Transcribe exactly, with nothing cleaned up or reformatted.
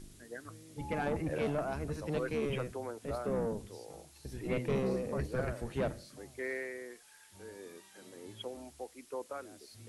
Y que la, y que la gente se tiene que esto se tiene que esto refugiar. Fue que eh, se me hizo un poquito tal